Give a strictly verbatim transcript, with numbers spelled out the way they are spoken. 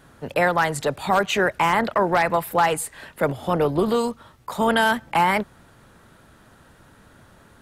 Airlines departure and arrival flights from Honolulu, Kona, and